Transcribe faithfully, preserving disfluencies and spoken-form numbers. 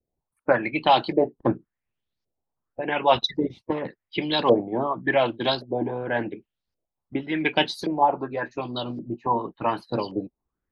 Süper Lig'i takip ettim. Fenerbahçe'de işte kimler oynuyor? Biraz biraz böyle öğrendim. Bildiğim birkaç isim vardı. Gerçi onların birçoğu transfer oldu.